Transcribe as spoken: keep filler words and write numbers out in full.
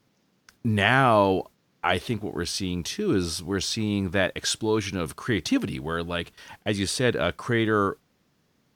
now I think what we're seeing too is we're seeing that explosion of creativity where, like, as you said, a creator